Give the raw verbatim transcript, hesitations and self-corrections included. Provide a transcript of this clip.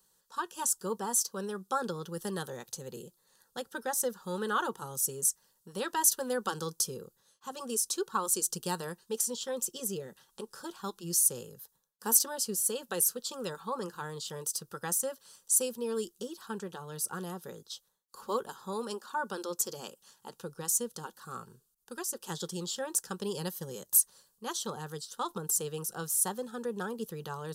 Podcasts go best when they're bundled with another activity. Like Progressive home and auto policies, they're best when they're bundled too. Having these two policies together makes insurance easier and could help you save. Customers who save by switching their home and car insurance to Progressive save nearly eight hundred dollars on average. Quote a home and car bundle today at progressive dot com. Progressive Casualty Insurance Company and Affiliates. National average twelve-month savings of seven hundred ninety-three dollars